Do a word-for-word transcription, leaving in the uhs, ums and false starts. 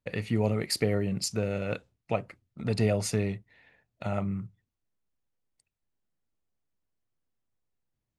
if you want to experience the like the D L C. Um,